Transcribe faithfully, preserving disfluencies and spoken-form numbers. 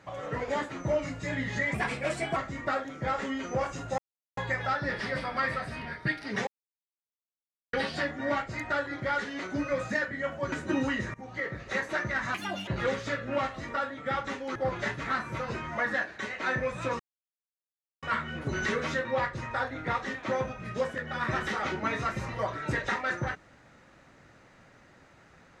Eu gosto com inteligência, eu sei pra quem tá ligado e mostro qualquer da legenda, mas assim, pique roll. Eu chego aqui, tá ligado, e com meu Zeb eu vou destruir, porque essa que é a razão. Eu chego aqui, tá ligado, por qualquer razão, mas é, é a emoção. Eu chego aqui, tá ligado, e provo que você tá arrasado, mas assim, ó, você tá mais pra...